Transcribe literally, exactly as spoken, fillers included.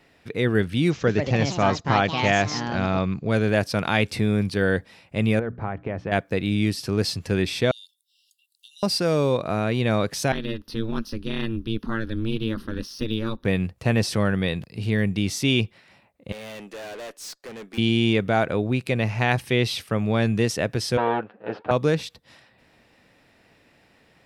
a review for the, for the Tennis Files podcast, podcast um, whether that's on iTunes or any other podcast app that you use to listen to this show. Also, uh, you know, excited to once again be part of the media for the City Open tennis tournament here in D C, and uh, that's going to be about a week and a half-ish from when this episode is published.